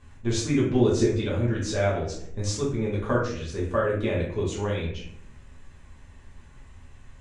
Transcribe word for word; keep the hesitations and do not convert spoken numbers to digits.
Their sleet of bullets emptied a hundred saddles, and slipping in the cartridges they fired again at close range.